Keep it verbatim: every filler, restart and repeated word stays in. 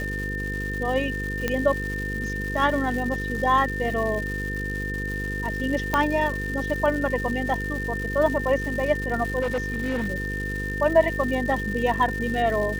estoy queriendo visitar una nueva ciudad, pero aquí en España no sé cuál me recomiendas tú, porque todas me parecen bellas, pero no puedo decidirme. ¿Cuál me recomiendas viajar primero?